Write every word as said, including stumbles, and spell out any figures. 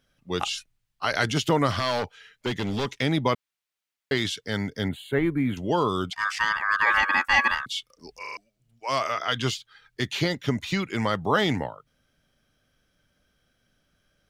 which I, I just don't know how they can look anybody in the face and, and say these words. Uh, I just, it can't compute in my brain, Mark.